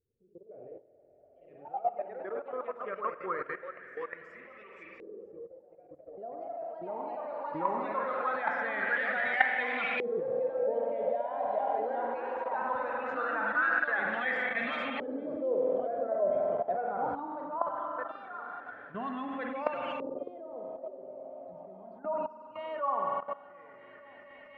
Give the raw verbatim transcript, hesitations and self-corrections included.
El otro policía no puede, por encima de lo único lo único que puede hacer es dañarte una fecha, porque ya, ya una fecha está por permiso de la marcha, no es, que no es un permiso, no es otra cosa, es verdad. No, no es un permiso. Lo hicieron.